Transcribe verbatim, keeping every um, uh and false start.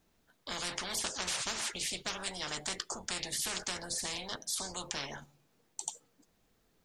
En réponse, Alfif lui fit parvenir la tête coupée de Sultan Hussein, son beau-père.